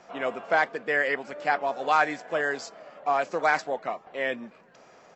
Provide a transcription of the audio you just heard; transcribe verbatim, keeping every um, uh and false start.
You know, the fact that they're able to cap off a lot of these players, uh, it's their last World Cup. And